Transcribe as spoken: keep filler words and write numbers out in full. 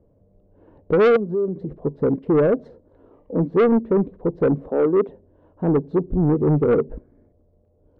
dreiundsiebzig Prozent Schwarz und siebenundzwanzig Prozent Faulit haben die Suppen mit in Gelb.